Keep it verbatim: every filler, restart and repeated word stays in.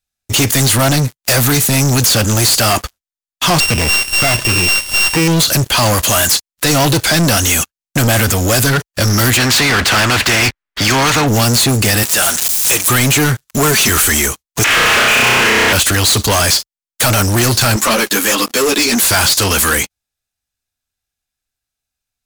keep things running, everything would suddenly stop. Hospitals, factories, schools, and power plants, they all depend on you. No matter the weather, emergency, or time of day, you're the ones who get it done. At Grainger, we're here for you with industrial supplies. Count on real-time product availability and fast delivery.